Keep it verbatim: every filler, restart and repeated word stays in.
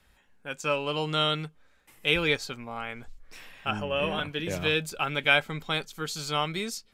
That's a little-known alias of mine. Uh, hello, yeah, I'm Biddy's yeah. Vids. I'm the guy from Plants versus. Zombies.